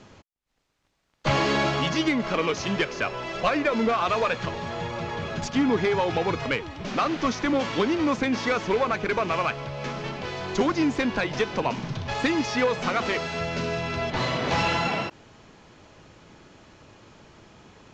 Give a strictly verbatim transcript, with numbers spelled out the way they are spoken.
異次元からの侵略者バイラムが現れた。地球の平和を守るため何としてもごにんの戦士が揃わなければならない。超人戦隊ジェットマン、戦士を探せ。